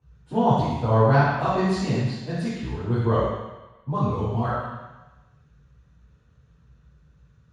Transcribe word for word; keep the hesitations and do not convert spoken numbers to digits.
Small teeth are wrapped up in skins and secured with rope. Mungo Park.